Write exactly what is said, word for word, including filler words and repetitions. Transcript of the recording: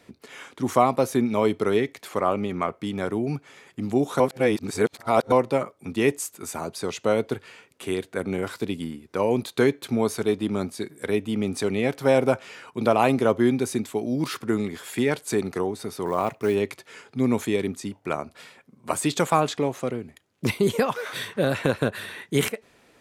Daraufhin sind neue Projekte, vor allem im alpinen Raum, im Wochenende worden und jetzt, ein halbes Jahr später, kehrt Ernüchterung ein. Da und dort muss redimensioniert werden und allein Graubünden sind von ursprünglich vierzehn grossen Solarprojekten nur noch vier im Zeitplan. Was ist da falsch gelaufen, René? ja, äh, ich...